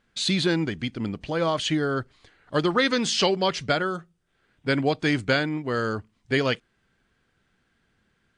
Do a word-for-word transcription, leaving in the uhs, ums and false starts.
season. They beat them in the playoffs here. Are the Ravens so much better than what they've been, where they like